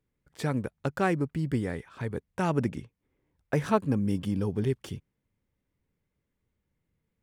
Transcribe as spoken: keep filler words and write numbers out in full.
ꯍꯛꯆꯥꯡꯗ ꯑꯀꯥꯏꯕ ꯄꯤꯕ ꯌꯥꯏ ꯍꯥꯏꯕ ꯇꯥꯕꯗꯒꯤ ꯑꯩꯍꯥꯛꯅ ꯃꯦꯒꯤ ꯂꯧꯕ ꯂꯦꯞꯈꯤ ꯫